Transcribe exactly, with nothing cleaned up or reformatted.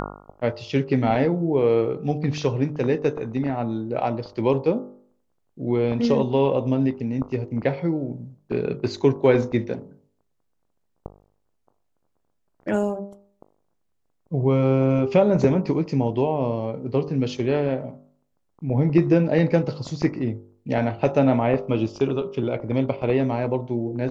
هتشتركي معاه، وممكن في شهرين ثلاثة تقدمي على ال- على الاختبار ده، وإن شاء امم. الله أضمن لك إن أنت هتنجحي وب- بسكور كويس جدا. اه. وفعلا زي ما أنت قلتي، موضوع إدارة المشاريع مهم جدا أيا كان تخصصك إيه. يعني حتى أنا معايا في ماجستير في الأكاديمية البحرية، معايا برضو ناس